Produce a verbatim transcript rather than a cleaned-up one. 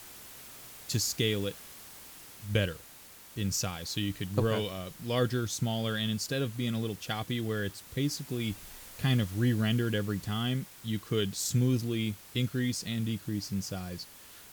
to scale it better in size. So you could grow okay. uh, larger, smaller, and instead of being a little choppy where it's basically kind of re-rendered every time, you could smoothly increase and decrease in size.